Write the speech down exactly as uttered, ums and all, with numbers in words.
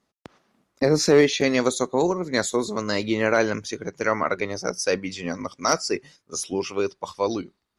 Это совещание высокого уровня, созванное Генеральным секретарем Организации Объединенных Наций, заслуживает похвалы.